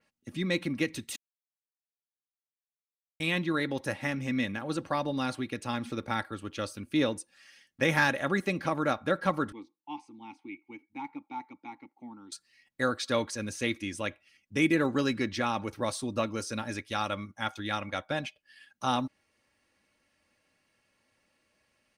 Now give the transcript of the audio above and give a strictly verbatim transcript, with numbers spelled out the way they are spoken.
if you make him get to two and you're able to hem him in, that was a problem last week at times for the Packers with Justin Fields. They had everything covered up. Their coverage was awesome last week with backup, backup, backup corners, Eric Stokes and the safeties. Like, they did a really good job with Rasul Douglas and Isaac Yiadom after Yiadom got benched. Um,